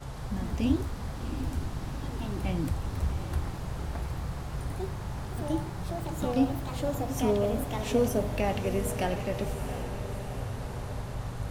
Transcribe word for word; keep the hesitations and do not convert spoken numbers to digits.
Nothing. And okay. So shows of categories calculated.